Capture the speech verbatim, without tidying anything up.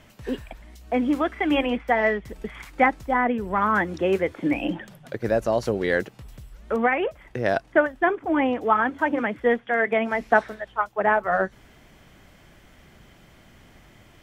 And he looks at me and he says, "Stepdaddy Ron gave it to me." Okay, that's also weird. Right? Yeah. So at some point, while I'm talking to my sister, getting my stuff from the trunk, whatever,